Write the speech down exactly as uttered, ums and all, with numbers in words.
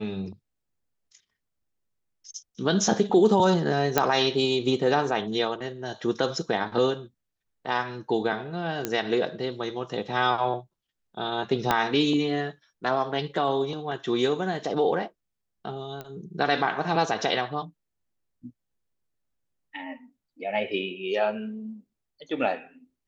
Ừ. Vẫn sở thích cũ thôi. Ờ, dạo này thì vì thời gian rảnh nhiều nên là chú tâm sức khỏe hơn, đang cố gắng ờ, rèn luyện thêm mấy môn thể thao. Ờ, thỉnh thoảng đi ờ, đá bóng đánh cầu nhưng mà chủ yếu vẫn là chạy bộ đấy. Ờ, Dạo này bạn có tham gia giải chạy nào không? À, dạo này thì um, nói chung là